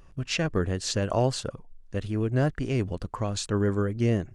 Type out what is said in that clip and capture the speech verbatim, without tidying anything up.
But Shepard had said also that he would not be able to cross the river again.